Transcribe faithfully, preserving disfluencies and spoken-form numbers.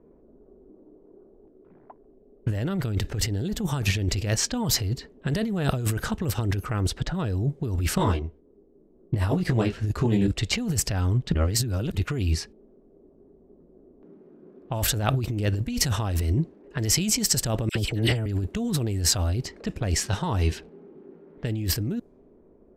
Then I'm going to put in a little hydrogen to get us started, and anywhere over a couple of hundred grams per tile will be fine. Now we can wait for the cooling loop to chill this down to zero degrees. After that we can get the beta hive in, and it's easiest to start by making an area with doors on either side to place the hive. Then use the move